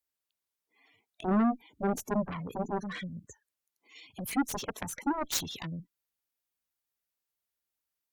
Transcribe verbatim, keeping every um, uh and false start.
Annie nimmt den Ball in ihre Hand. Er fühlt sich etwas knatschig an.